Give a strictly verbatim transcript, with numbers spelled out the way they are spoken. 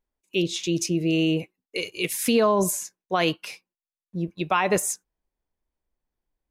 H G T V. It, it feels like you, you buy this